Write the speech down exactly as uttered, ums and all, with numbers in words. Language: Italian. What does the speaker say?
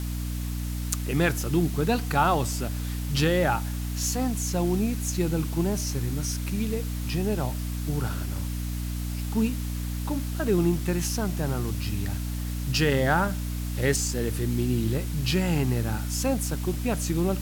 Emersa dunque dal caos, Gea, senza unirsi ad alcun essere maschile, generò Urano. E qui compare un'interessante analogia. Gea, essere femminile, genera senza accoppiarsi con alcun